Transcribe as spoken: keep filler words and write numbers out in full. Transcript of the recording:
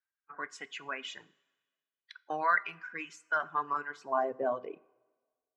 situation or increase the homeowner's liability.